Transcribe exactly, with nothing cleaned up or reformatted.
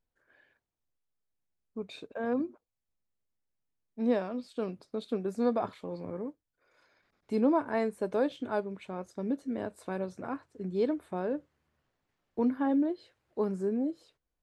Gut. Ähm, ja, das stimmt. Das stimmt. Jetzt sind wir bei achttausend Euro. Die Nummer eins der deutschen Albumcharts war Mitte März zweitausendacht in jedem Fall unheimlich, unsinnig,